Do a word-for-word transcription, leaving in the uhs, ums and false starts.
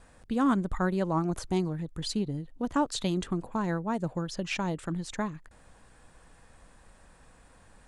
Beyond, the party along with Spangler had proceeded, without staying to inquire why the horse had shied from his track.